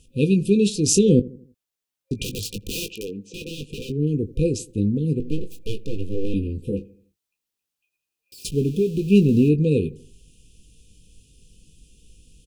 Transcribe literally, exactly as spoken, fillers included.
Having finished the song, he took his departure and set off at a rounder pace than might have been expected of a waning crop. What a good beginning he had made.